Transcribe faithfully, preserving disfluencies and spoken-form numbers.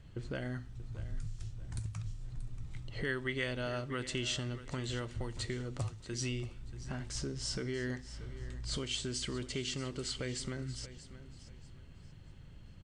There. Here we get a rotation of zero point zero four two about the Z axis. So here, switch this to rotational displacements.